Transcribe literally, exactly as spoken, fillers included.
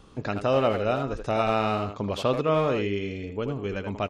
Encantado, la verdad, de estar con vosotros y, bueno, de compartir